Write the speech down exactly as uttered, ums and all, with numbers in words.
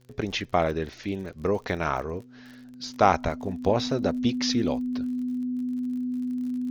principale del film Broken Arrow, stata composta da Pixie Lott.